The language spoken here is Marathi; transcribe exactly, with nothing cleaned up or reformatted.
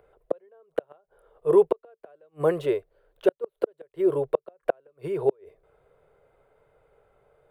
परिणामतः रूपका तालम म्हणजे चतुस्र जठी रूपका तालम ही होय.